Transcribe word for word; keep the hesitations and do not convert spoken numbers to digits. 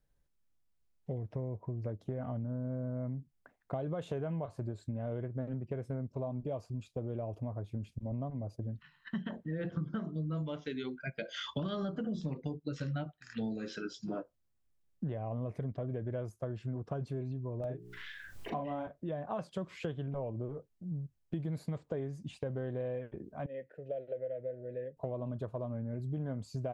Ortaokuldaki anım. Galiba şeyden bahsediyorsun ya. Öğretmenin bir keresinde benim kulağım bir asılmış da böyle altıma kaçırmıştım. Ondan mı bahsediyorsun? Evet, ondan, ondan bahsediyorum kanka. Onu anlatır mısın, ortaokulda sen ne yaptın o olay sırasında? Ya anlatırım tabii de biraz tabii şimdi utanç verici bir olay. Ama yani az çok şu şekilde oldu. Bir gün sınıftayız işte böyle hani kızlarla beraber böyle kovalamaca falan oynuyoruz. Bilmiyorum siz de